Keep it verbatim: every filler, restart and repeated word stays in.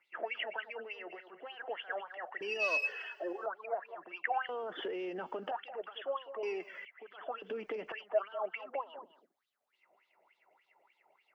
Juicio cambió medio con su cuerpo, ya habíamos tenido algunos amigos implicados. Eh, ¿Nos contás qué te pasó? ¿Qué pasó que tuviste que estar internado un tiempo?